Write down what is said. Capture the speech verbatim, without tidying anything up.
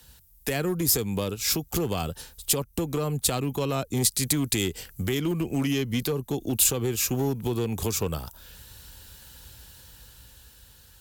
তেরো ডিসেম্বর শুক্রবার চট্টগ্রাম চারুকলা ইনস্টিটিউটে বেলুন উড়িয়ে বিতর্ক উৎসবের শুভ উদ্বোধন ঘোষণা।